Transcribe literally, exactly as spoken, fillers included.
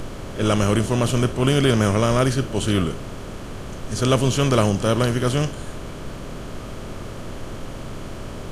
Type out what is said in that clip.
la mejor información disponible y el mejor análisis posible. Esa es la función de la Junta de Planificación